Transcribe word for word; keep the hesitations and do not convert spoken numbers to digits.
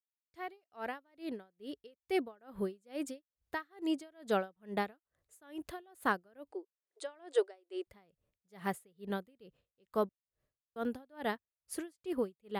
ଏଠାରେ ଅରାୱାରୀ ନଦୀ ଏତେ ବଡ଼ ହୋଇଯାଏ ଯେ ତାହା ନିଜର ଜଳଭଣ୍ଡାର ସଇଁଥଲ ସାଗରକୁ ଜଳ ଯୋଗାଇ ଦେଇଥାଏ, ଯାହା ସେହି ନଦୀରେ ଏକ ବନ୍ଧ ଦ୍ୱାରା ସୃଷ୍ଟି ହୋଇଥିଲା।